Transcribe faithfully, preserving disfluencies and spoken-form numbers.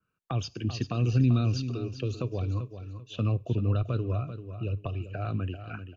Els principals animals productors de guano són el cormorà peruà i el pelicà americà.